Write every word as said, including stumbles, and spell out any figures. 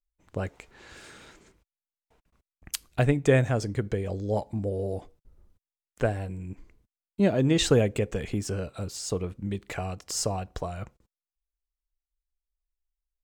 Like, I think Danhausen could be a lot more than, you know, initially I get that he's a, a sort of mid-card side player.